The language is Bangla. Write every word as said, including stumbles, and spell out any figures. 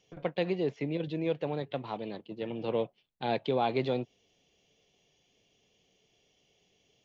ব্যাপারটা কি যে সিনিয়র জুনিয়র তেমন একটা ভাবে না আর কি। যেমন ধরো আহ, কেউ আগে জয়েন